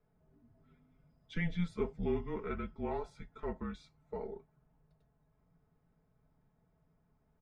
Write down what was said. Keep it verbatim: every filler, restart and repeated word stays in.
Changes of logo and glossy covers followed.